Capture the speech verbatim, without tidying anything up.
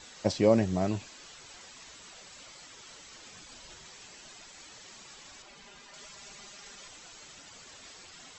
Vacaciones, mano.